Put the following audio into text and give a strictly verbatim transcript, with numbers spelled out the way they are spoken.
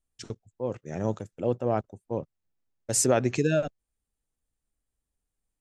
الكفار، يعني هو كان في الاول تبع الكفار، بس بعد كده